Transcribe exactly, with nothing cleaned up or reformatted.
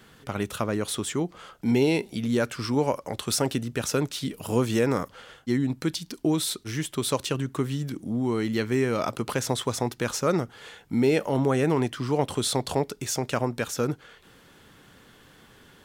par les travailleurs sociaux, mais il y a toujours entre cinq et dix personnes qui reviennent. Il y a eu une petite hausse juste au sortir du Covid où euh, il y avait euh, à peu près cent soixante personnes, mais en moyenne, on est toujours entre cent trente et cent quarante personnes.